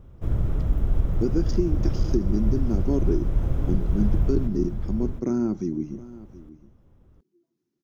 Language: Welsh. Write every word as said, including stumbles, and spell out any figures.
Byddech chi'n gallu mynd yna fory, ond mae'n dibynnu pa mor braf yw hi.